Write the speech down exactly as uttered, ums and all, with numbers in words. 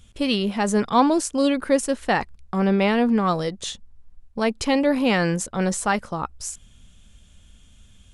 Pity has an almost ludicrous effect on a man of knowledge, like tender hands on a cyclops.